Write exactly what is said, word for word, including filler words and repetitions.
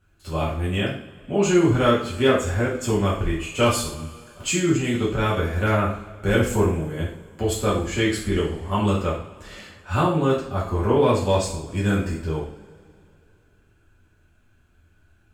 Stvárnenia môžu hrať viac hercov naprieč časom, či už niekto práve hrá, performuje postavu Shakespearovho Hamleta. Hamlet ako rola s vlastnou identitou.